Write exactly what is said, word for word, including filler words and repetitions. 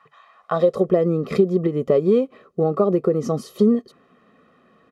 un rétro-planning crédible et détaillé, ou encore des connaissances fines